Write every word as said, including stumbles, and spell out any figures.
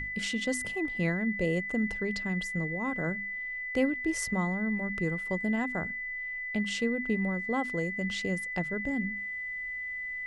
If she just came here and bathed them three times in the water, they would be smaller and more beautiful than ever, and she would be more lovely than she has ever been.